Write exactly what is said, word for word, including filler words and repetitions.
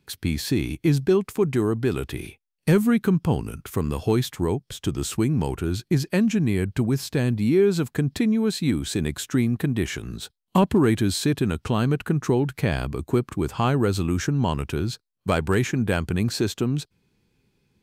P C is built for durability. Every component, from the hoist ropes to the swing motors, is engineered to withstand years of continuous use in extreme conditions. Operators sit in a climate-controlled cab equipped with high-resolution monitors, vibration-dampening systems,